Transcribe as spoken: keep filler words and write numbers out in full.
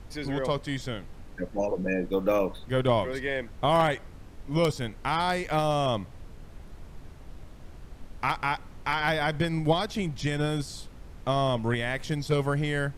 We'll real. talk to you soon. No problem, man. Go Dogs. Go Dogs. Go the game. All right. Listen, I um, I I I I've been watching Jenna's um reactions over here.